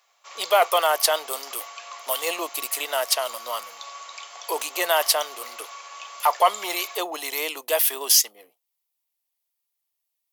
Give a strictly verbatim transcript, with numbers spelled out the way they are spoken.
Ibe atọ na-acha ndụ ndụ nọ n'elu okirikiri na-acha anụnụ anụnụ. Ogige na-acha ndụ ndụ. Akwa mmiri ewuliri elu gafee osimiri.